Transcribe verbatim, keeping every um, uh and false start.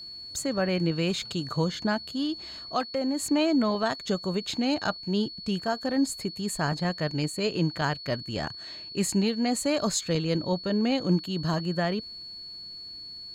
सबसे बड़े निवेश की घोषणा की और टेनिस में नोवाक जोकोविच ने अपनी टीकाकरण स्थिति साझा करने से इनकार कर दिया। इस निर्णय से ऑस्ट्रेलियन ओपन में उनकी भागीदारी